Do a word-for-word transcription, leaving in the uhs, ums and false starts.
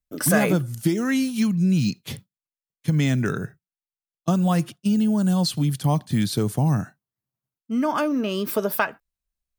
Exciting. We have a very unique commander, unlike anyone else we've talked to so far. Not only for the fact